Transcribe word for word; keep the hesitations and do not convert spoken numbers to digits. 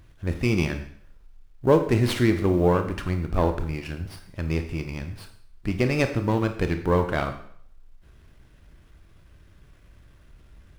an Athenian, wrote the history of the war between the Peloponnesians and the Athenians, beginning at the moment that it broke out.